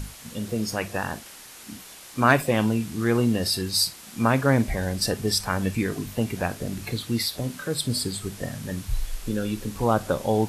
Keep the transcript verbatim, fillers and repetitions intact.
and things like that. My family really misses my grandparents at this time of year. We think about them because we spent Christmases with them, and you know, you can pull out the old